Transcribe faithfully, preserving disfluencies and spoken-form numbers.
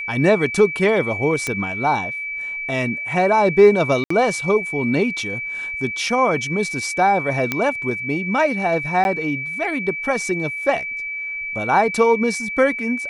I never took care of a horse in my life, and had I been of a less hopeful nature, the charge Mister Stiver had left with me might have had a very depressing effect. But I told Missus Perkins